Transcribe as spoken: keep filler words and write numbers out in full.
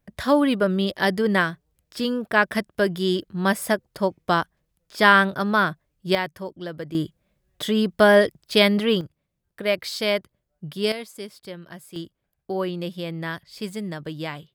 ꯊꯧꯔꯤꯕ ꯃꯤ ꯑꯗꯨꯅ ꯆꯤꯡ ꯀꯥꯈꯠꯄꯒꯤ ꯃꯁꯛ ꯊꯣꯛꯄ ꯆꯥꯡ ꯑꯃ ꯌꯥꯠꯊꯣꯛꯂꯕꯗꯤ triple chainring crankset gear system ꯑꯁꯤ ꯑꯣꯏꯅ ꯍꯦꯟꯅ ꯁꯤꯖꯤꯟꯅꯕ ꯌꯥꯏ꯫